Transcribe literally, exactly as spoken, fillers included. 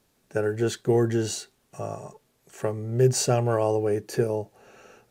that are just gorgeous uh, from midsummer all the way till